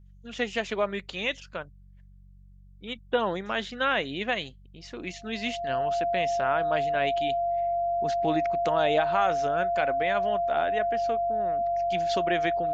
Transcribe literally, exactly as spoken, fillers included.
Não sei se já chegou a mil e quinhentos, cara. Então, imagina aí, velho. Isso, isso não existe não. Você pensar, imagina aí que os políticos estão aí arrasando, cara, bem à vontade, e a pessoa com que sobreviver com